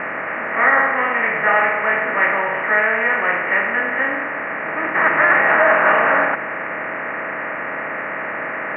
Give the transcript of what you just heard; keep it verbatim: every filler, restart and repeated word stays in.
Far-flung and exotic places like Australia, like Edmonton.